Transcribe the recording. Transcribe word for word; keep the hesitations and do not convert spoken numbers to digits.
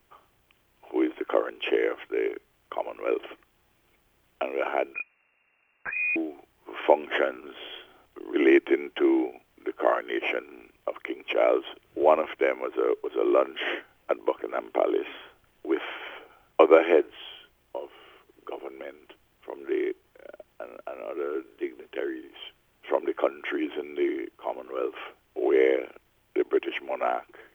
who is the current chair of the Commonwealth. And we had two functions relating to the coronation of King Charles. One of them was a was a lunch at Buckingham Palace with other heads of government from the uh, and, and other dignitaries from the countries in the Commonwealth, where the British monarch